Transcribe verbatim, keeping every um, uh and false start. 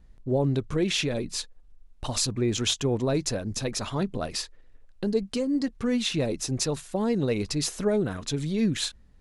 One depreciates, possibly is restored later and takes a high place, and again depreciates until finally it is thrown out of use.